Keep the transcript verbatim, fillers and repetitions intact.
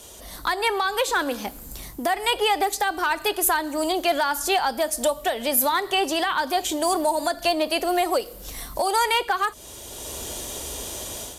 अन्य मांगे शामिल है। धरने की अध्यक्षता भारतीय किसान यूनियन के राष्ट्रीय अध्यक्ष डॉक्टर रिजवान के जिला अध्यक्ष नूर मोहम्मद के नेतृत्व में हुई। उन्होंने कहा